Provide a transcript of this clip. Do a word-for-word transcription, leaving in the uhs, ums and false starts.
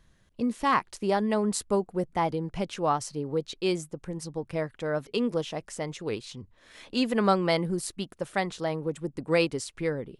In fact, the unknown spoke with that impetuosity which is the principal character of English accentuation, even among men who speak the French language with the greatest purity.